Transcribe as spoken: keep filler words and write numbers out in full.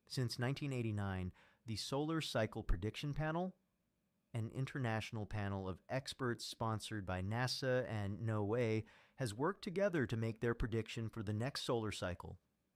Since nineteen eighty-nine, the Solar Cycle Prediction Panel, an international panel of experts sponsored by NASA and No Way, has worked together to make their prediction for the next solar cycle.